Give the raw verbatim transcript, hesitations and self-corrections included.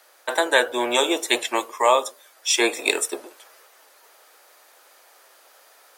در دنیای تکنوکرات شکل گرفته بود.